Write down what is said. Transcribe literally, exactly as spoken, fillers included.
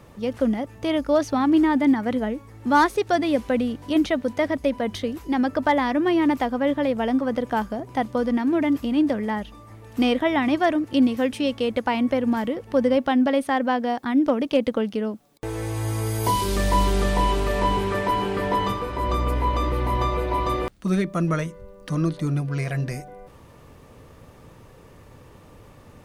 இயக்குனர் திரு கோ சுவாமிநாதன் அவர்கள் வாசிப்பது எப்படி என்ற புத்தகத்தை பற்றி நமக்கு பல அருமையான தகவல்களை வழங்குவதற்காக தற்போது நம்முடன் இணைந்துள்ளார். நேர்கள் அனைவரும் இந்நிகழ்ச்சியை கேட்டு பயன்பெறுமாறு புதுகை பண்பலை சார்பாக அன்போடு கேட்டுக்கொள்கிறோம். புதுகை பண்பலை தொண்ணூற்றி ஒன்று புள்ளி இரண்டு